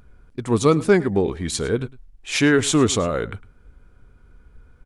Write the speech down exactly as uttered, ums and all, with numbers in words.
It was unthinkable, he said. Sheer suicide.